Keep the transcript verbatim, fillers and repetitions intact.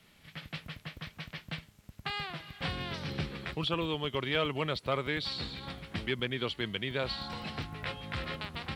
Un saludo muy cordial, buenas tardes, bienvenidos, bienvenidas